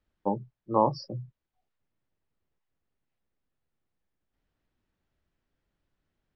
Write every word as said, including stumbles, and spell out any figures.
Bom, nossa.